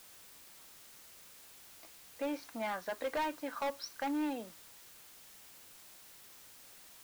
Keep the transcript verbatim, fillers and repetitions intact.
Песня «Запрягайте хопс коней».